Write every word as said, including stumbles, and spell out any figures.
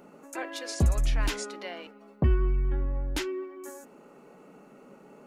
Purchase your tracks today.